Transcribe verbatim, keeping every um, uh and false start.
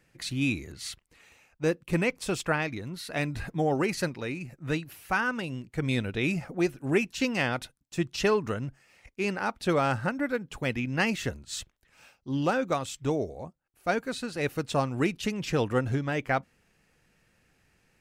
six years that connects Australians and, more recently, the farming community with reaching out to children in up to one hundred twenty nations. Logos Door focuses efforts on reaching children who make up